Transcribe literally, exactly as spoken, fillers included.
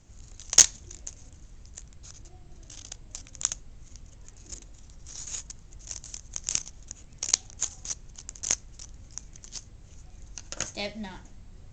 Step nine.